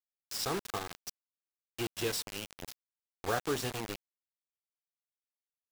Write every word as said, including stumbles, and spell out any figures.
Sometimes it just means representing the